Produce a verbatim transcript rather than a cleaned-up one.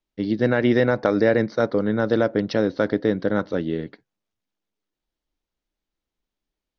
Egiten ari dena taldearentzat onena dela pentsa dezakete entrenatzaileek.